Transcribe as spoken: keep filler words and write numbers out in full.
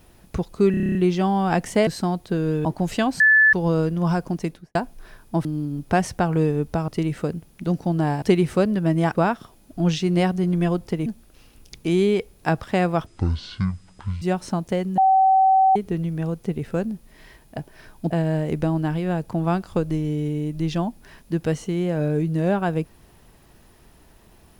pour que les gens acceptent, se sentent euh, en confiance pour euh, nous raconter tout ça. On passe par le par téléphone. Donc on a un téléphone de manière aléatoire, on génère des numéros de téléphone. Et après avoir passé plusieurs centaines de numéros de téléphone, on, euh, et ben on arrive à convaincre des, des gens de passer euh, une heure avec